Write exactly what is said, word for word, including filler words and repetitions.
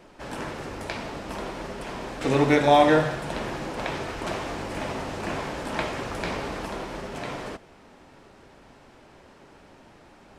A little bit longer.